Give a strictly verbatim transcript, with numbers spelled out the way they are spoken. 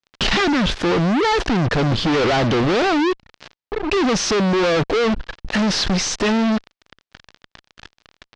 cannot for nothing come here and away. Give us some work, or else we stay.